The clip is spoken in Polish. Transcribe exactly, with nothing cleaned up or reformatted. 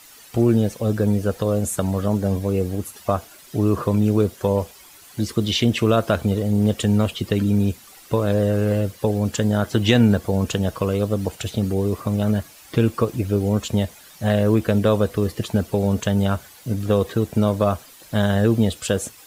wspólnie z organizatorem, z samorządem województwa uruchomiły po blisko dziesięciu latach nieczynności tej linii połączenia, codzienne połączenia kolejowe, bo wcześniej było uruchamiane tylko i wyłącznie weekendowe, turystyczne połączenia do Trutnowa, również przez